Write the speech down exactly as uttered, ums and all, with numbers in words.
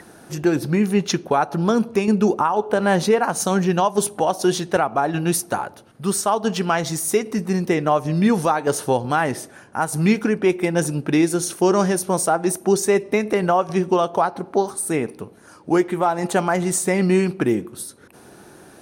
de dois mil e vinte e quatro, mantendo alta na geração de novos postos de trabalho no estado. Do saldo de mais de cento e trinta e nove mil vagas formais, as micro e pequenas empresas foram responsáveis por setenta e nove vírgula quatro por cento, o equivalente a mais de cem mil empregos.